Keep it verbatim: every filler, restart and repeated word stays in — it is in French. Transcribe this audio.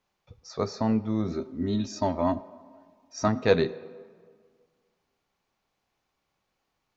soixante-douze mille cent vingt Saint-Calais